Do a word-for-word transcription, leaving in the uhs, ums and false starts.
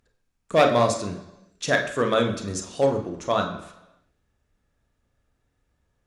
cried Marston, checked for a moment in his horrible triumph.